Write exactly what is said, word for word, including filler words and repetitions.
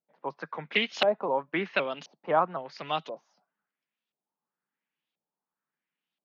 It was the complete cycle of Beethoven's piano sonatas.